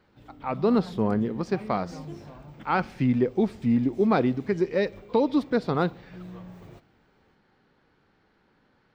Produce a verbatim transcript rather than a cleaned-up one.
A Dona Sônia, você faz a filha, o filho, o marido, quer dizer, é, todos os personagens...